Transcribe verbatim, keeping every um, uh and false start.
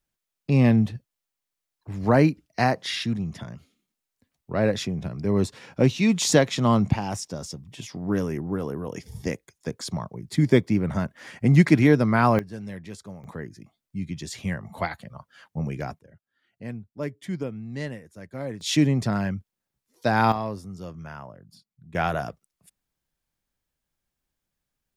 And right at shooting time, right at shooting time, there was a huge section on past us of just really, really, really thick, thick smartweed, too thick to even hunt. And you could hear the mallards in there just going crazy. You could just hear them quacking when we got there. And like to the minute, it's like, all right, it's shooting time. Thousands of mallards got up.